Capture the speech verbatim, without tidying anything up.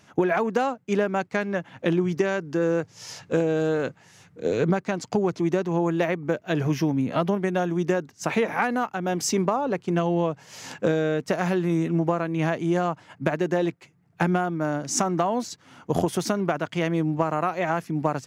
والعودة إلى ما كان الوداد، ما كانت قوة الوداد وهو اللعب الهجومي. أظن بأن الوداد صحيح عانى أمام سيمبا لكنه تأهل للمباراة النهائية بعد ذلك أمام سان داونز، وخصوصا بعد قيام مباراة رائعة في مباراة